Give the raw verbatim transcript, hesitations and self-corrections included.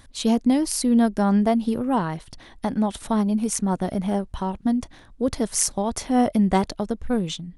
She had no sooner gone than he arrived, and not finding his mother in her apartment, would have sought her in that of the Persian.